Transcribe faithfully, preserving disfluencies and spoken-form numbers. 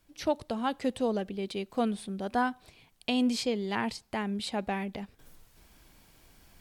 çok daha kötü olabileceği konusunda da endişeliler denmiş haberde.